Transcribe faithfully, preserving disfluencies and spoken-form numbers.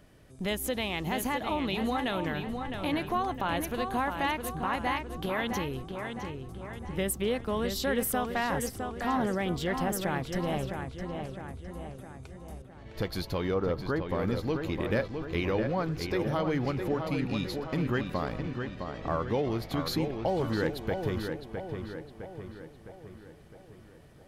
This sedan has had only one owner, and it qualifies for the Carfax buyback guarantee. This vehicle is sure to sell fast. Call and arrange your test drive today. Texas Toyota of Grapevine is located at eight oh one State Highway one fourteen East in Grapevine. Our goal is to exceed all of your expectations.